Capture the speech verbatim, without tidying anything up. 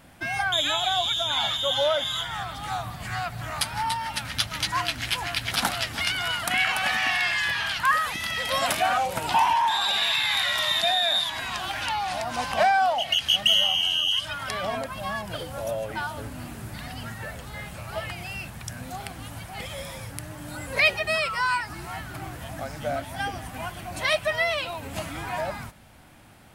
Outside, not outside. Go, boys. Let's go. Get after him. Take a knee, guys! On your back. Take a knee!